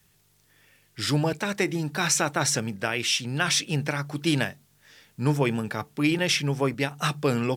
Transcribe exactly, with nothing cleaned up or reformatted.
Jumătate din casa ta să-mi dai și n-aș intra cu tine. Nu voi mânca pâine și nu voi bea apă în loc